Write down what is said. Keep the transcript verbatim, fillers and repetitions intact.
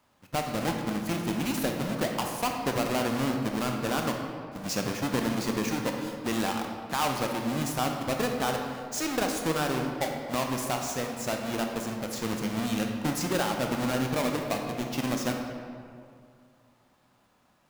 fatto da molti con un film femminista e comunque ha fatto parlare molto durante l'anno, mi sia piaciuto o non mi sia piaciuto, della causa femminista antipatriarcale, sembra stonare un po', no? Questa assenza di rappresentazione femminile, considerata come una riprova del fatto che il cinema sia